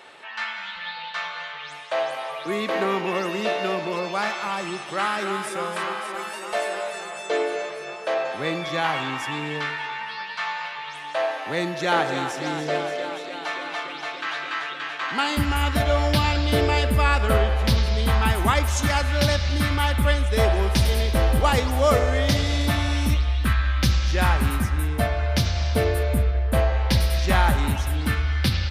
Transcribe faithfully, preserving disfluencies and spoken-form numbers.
Weep no more, weep no more, why are you crying so? When Jah is here, when Jah is here. My mother don't want me, my father refused me, my wife she has left me, my friends they won't see me. Why worry? Jah is here.